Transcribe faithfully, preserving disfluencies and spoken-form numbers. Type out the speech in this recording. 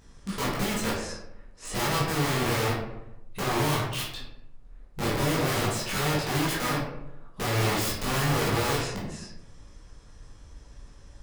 For Princess, Sam opened the window and watched. The Beyblades tried to reach her on their splendid voices.